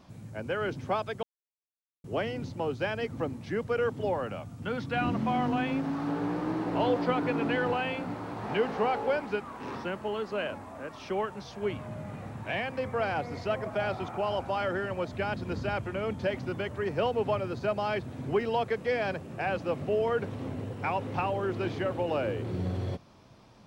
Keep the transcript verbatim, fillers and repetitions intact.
And there is tropical Wayne Smozanik from Jupiter, Florida. Noose down the far lane. Old truck in the near lane. New truck wins it. Simple as that. That's short and sweet. Andy Brass, the second fastest qualifier here in Wisconsin this afternoon, takes the victory. He'll move on to the semis. We look again as the Ford outpowers the Chevrolet.